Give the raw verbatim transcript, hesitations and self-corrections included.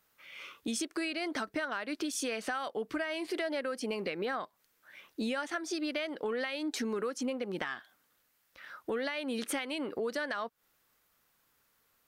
이십구 일은 덕평 알유티씨에서 오프라인 수련회로 진행되며 이어 삼십 일엔 온라인 줌으로 진행됩니다. 온라인 일 차는 오전 아홉